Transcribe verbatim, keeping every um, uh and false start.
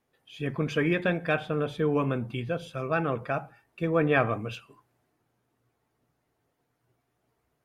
Si aconseguia tancar-se en la seua mentida, salvant el cap, què guanyava, maçó?